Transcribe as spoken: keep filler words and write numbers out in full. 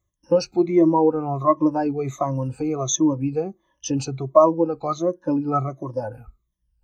No es podia moure en el rogle d'aigua i fang on feia la seua vida sense topar alguna cosa que li la recordara.